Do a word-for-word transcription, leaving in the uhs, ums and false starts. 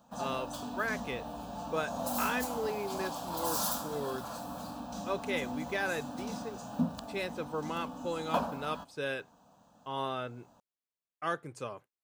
of the bracket, but I'm leaning this more towards, okay, we've got a decent chance of Vermont pulling off an upset on Arkansas.